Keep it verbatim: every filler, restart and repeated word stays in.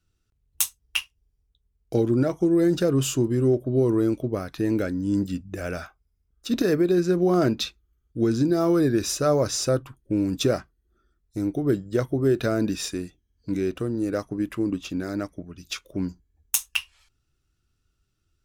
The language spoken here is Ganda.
Olunaku lw'enkya lusuubirwa okuba olw'enkuba ate nga nnyingi ddala. Kiteeberezebwa nti we zinaawerera essaawa ssatu ku nkya, enkuba ejja kuba etandise ng'etonnyera ku bitundu kinaana ku buli kikumi.